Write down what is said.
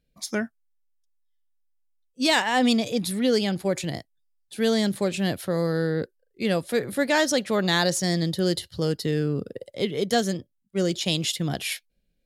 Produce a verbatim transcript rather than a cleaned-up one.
there. Yeah, I mean, it's really unfortunate. It's really unfortunate for, you know, for, for guys like Jordan Addison and Tuli Tuipulotu. It, it doesn't really change too much